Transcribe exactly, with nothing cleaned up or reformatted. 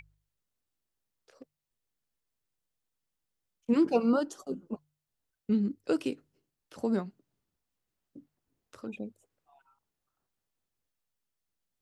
Sinon, comme autre... Mhm. Ok, trop bien. Trop chouette.